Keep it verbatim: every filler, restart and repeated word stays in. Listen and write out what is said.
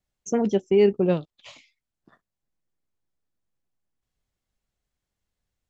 Son muchos círculos.